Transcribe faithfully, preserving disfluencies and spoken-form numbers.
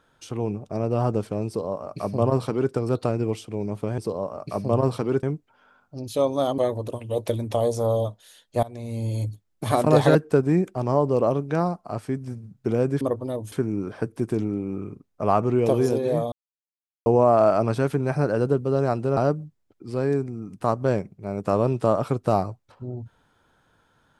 برشلونه. انا ده هدفي يعني، ابقى انا خبير التغذيه بتاع نادي برشلونه، فاهم؟ ابقى انا خبير التغذية. ان شاء الله يا عم بتروح الحته اللي انت عايزها يعني. فانا دي في حاجه الحته دي انا هقدر ارجع افيد بلادي ربنا في حته الالعاب الرياضيه دي. تغذيه. هو انا شايف ان احنا الاعداد البدني عندنا تعب، زي التعبان يعني، تعبان، تع- اخر تعب.